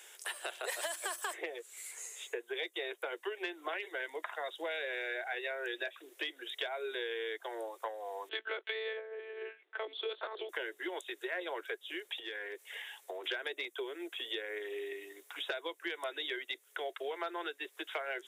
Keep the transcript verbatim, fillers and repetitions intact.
Je te dirais que c'est un peu né de même. Moi et François, euh, ayant une affinité musicale euh, qu'on, qu'on développait euh, comme ça, sans aucun but, on s'est dit, hey, on le fait dessus, puis euh, on jammait des tunes, puis euh, plus ça va, plus à un moment donné, il y a eu des petits compos. Maintenant, on a décidé de faire un